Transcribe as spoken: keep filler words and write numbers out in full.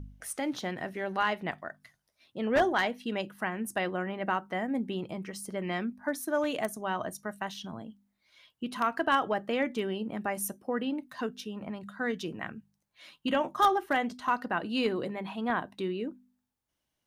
extension of your live network. In real life, you make friends by learning about them and being interested in them personally as well as professionally. You talk about what they are doing and by supporting, coaching, and encouraging them. You don't call a friend to talk about you and then hang up, do you?